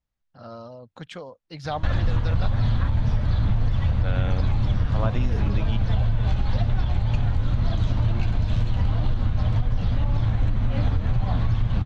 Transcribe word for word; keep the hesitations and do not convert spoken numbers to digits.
अ, कुछ एग्जाम्पल इधर उधर का। अम, हमारी जिंदगी।